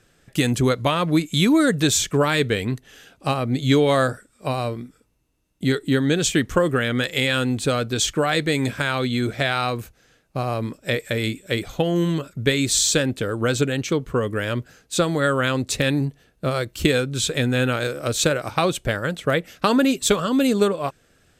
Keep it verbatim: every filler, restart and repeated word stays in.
into it, Bob, we, you were describing um, your um, your your ministry program and uh, describing how you have um, a, a, a home-based center, residential program, somewhere around ten uh, kids, and then a, a set of house parents, right? How many? So how many little? Uh,